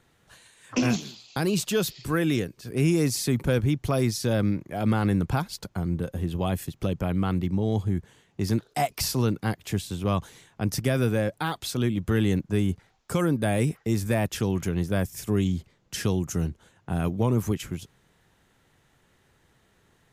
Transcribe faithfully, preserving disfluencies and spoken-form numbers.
Uh, and he's just brilliant. He is superb. He plays um, a man in the past, and uh, his wife is played by Mandy Moore, who is an excellent actress as well. And together they're absolutely brilliant. The current day is their children, is their three children, uh, one of which was